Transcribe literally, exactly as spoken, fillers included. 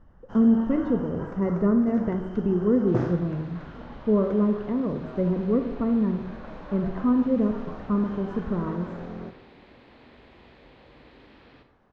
Unquenchables had done their best to be worthy of the name, for, like elves, they had worked by night and conjured up a comical surprise.